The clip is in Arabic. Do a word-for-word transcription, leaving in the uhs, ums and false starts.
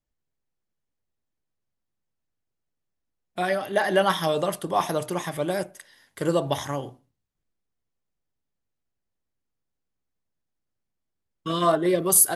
ايوه، لا اللي انا حضرته بقى، حضرت له حفلات كان رضا البحراوي. اه ليا، بص